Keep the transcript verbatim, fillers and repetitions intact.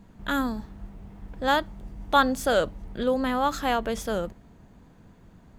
อ้าวแล้วตอนเสิร์ฟรู้ไหมว่าใครเอาไปเสิร์ฟ